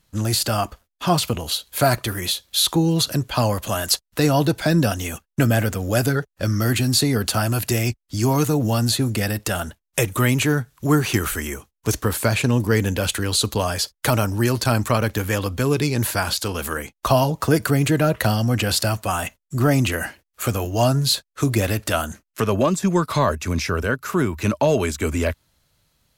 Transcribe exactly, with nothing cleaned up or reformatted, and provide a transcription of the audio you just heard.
stop. Hospitals, factories, schools, and power plants, they all depend on you. No matter the weather, emergency, or time of day, you're the ones who get it done. At Grainger, we're here for you. With professional-grade industrial supplies, count on real-time product availability and fast delivery. Call, click Grainger dot com, or just stop by. Grainger, for the ones who get it done. For the ones who work hard to ensure their crew can always go the extra